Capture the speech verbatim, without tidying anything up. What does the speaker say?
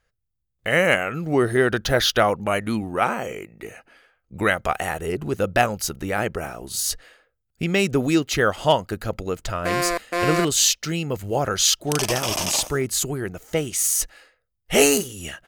"And we're here to test out my new ride," Grandpa added with a bounce of the eyebrows. He made the wheelchair honk a couple of times, and a little stream of water squirted out and sprayed Sawyer in the face. "Hey!"